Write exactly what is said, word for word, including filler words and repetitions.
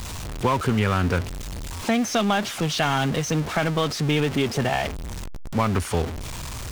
Welcome, Yolanda. Thanks so much, Fushan. It's incredible to be with you today. Wonderful.